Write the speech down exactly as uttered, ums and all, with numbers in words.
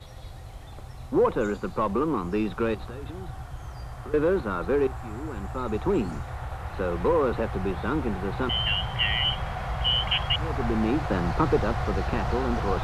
Water is the problem on these great stations. Rivers are very few and far between, so bores have to be sunk into the sun water beneath and pump it up for the cattle and horses.